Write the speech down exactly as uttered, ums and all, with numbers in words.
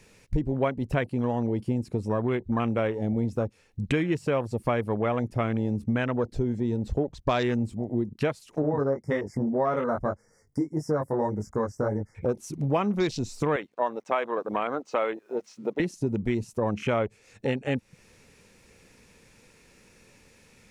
People won't be taking long weekends because they work Monday and Wednesday. Do yourselves a favour, Wellingtonians, Manawatuvians, Hawke's Bayans, just all of that catch from Wairarapa. Get yourself along to Sky Stadium. It's one versus three on the table at the moment, so it's the best of the best on show. And and